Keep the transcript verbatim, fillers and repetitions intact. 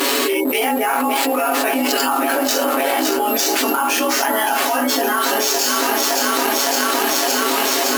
Wir haben ja Mecklenburg vergiftet haben könnte. Und zum Abschluss eine erfreuliche Nachricht.